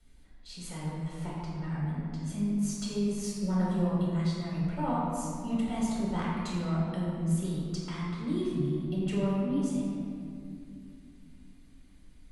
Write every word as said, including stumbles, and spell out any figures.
she said with affected merriment. "Since 'tis one of your imaginary plots, you'd best go back to your own seat and leave me enjoy the music."